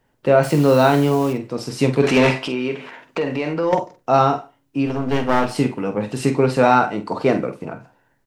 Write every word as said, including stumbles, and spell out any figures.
te va haciendo daño y entonces siempre tienes que ir tendiendo a ir donde va el círculo, pero este círculo se va encogiendo al final.